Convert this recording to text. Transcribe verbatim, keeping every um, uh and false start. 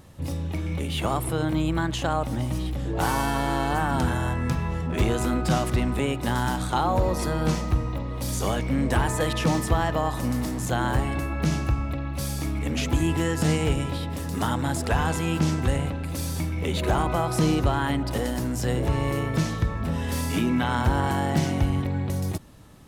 Ich hoffe, niemand schaut mich an. Wir sind auf dem Weg nach Hause. Sollten das echt schon zwei Wochen sein. Im Spiegel seh ich Mamas glasigen Blick. Ich glaub auch, sie weint in sich hinein.